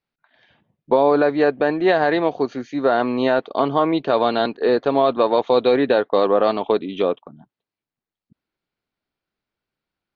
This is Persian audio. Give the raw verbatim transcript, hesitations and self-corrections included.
با اولویت‌بندی حریم خصوصی و امنیت، آنها می‌توانند اعتماد و وفاداری در کاربران خود ایجاد کنند.